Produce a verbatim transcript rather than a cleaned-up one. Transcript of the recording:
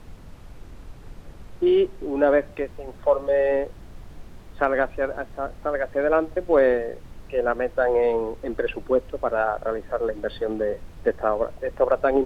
y una vez que ese informe salga hacia, salga hacia adelante, pues que la metan en, en presupuesto para realizar la inversión de, de esta obra, de esta obra tan